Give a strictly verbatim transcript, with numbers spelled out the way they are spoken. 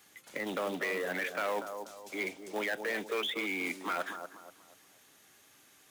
en donde han estado eh, muy atentos y más